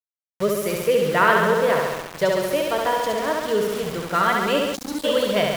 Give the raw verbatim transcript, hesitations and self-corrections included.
गुस्से से लाल हो गया जब उसे पता चला कि उसकी दुकान में चोरी हुई है।